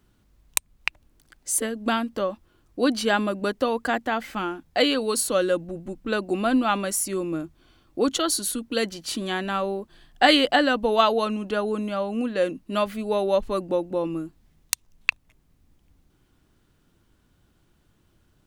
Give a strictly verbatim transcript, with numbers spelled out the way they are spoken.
Se gbãtɔ, wodzi amegbetɔwo katã faa, eye wosɔ le bubu kple gomenoamesiwo me. Wotsɔ susu kple dzitsinya na wo, eye ele be woawɔ nu ɖe wo nɔewo ŋu le nɔviwɔwɔ ƒe gbɔgbɔ me.